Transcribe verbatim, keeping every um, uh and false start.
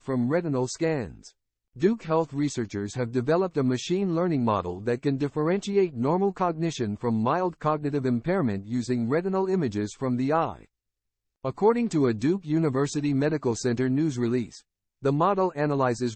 from retinal scans. Duke Health researchers have developed a machine learning model that can differentiate normal cognition from mild cognitive impairment using retinal images from the eye. According to a Duke University Medical Center news release, the model analyzes